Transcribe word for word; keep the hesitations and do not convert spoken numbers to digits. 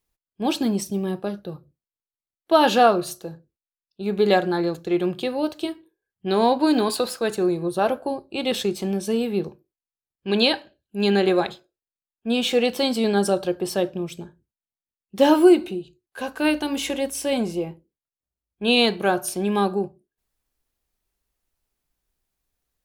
Можно, не снимая пальто? Пожалуйста. Юбиляр налил три рюмки водки, но Буйносов схватил его за руку и решительно заявил. Мне не наливай. Мне еще рецензию на завтра писать нужно. Да выпей. Какая там еще рецензия? Нет, братцы, не могу.